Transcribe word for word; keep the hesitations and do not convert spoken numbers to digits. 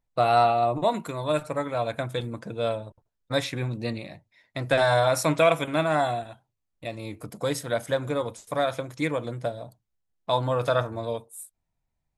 فممكن والله اتفرج لي على كام فيلم كده ماشي بيهم الدنيا يعني. انت اصلا تعرف ان انا يعني كنت كويس في الافلام كده وبتفرج على افلام كتير، ولا انت اول مره تعرف الموضوع؟